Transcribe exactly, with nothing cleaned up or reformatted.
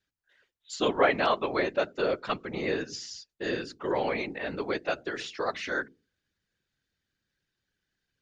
So right now, the way that the company is is growing and the way that they're structured,